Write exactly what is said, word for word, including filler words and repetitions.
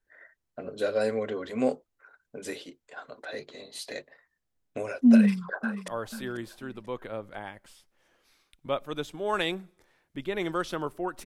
あの、じゃがいも料理もぜひあの体験してもらったらいいかな。Our series through the book of Acts. But for this morning, beginning in verse number fourteen,